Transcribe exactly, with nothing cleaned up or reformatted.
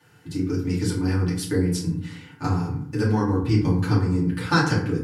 deep with me because of my own experience and um, the more and more people I'm coming in contact with,